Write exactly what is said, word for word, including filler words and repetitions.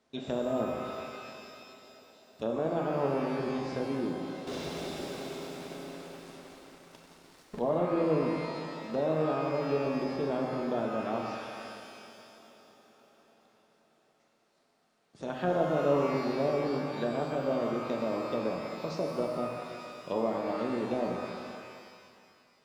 فلا فمنعه من السبيل. ورجل بايع رجلا بسلعة بعد العصر فحلف له بالله لأخذ بكذا وكذا فصدقه وهو على غير ذلك،